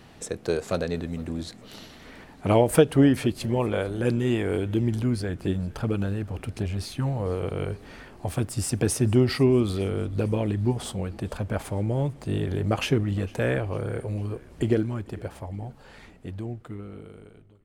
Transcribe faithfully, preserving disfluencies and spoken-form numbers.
cette fin d'année deux mille douze? Alors en fait, oui, effectivement, l'année deux mille douze a été une très bonne année pour toutes les gestions. Euh, en fait, il s'est passé deux choses. D'abord, les bourses ont été très performantes et les marchés obligataires ont également été performants. Et donc, euh,